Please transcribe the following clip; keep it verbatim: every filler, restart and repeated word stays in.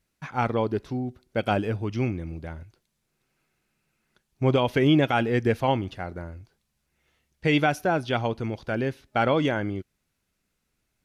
اراده توپ به قلعه هجوم نمودند. مدافعین قلعه دفاع می کردند. پیوسته از جهات مختلف برای امیر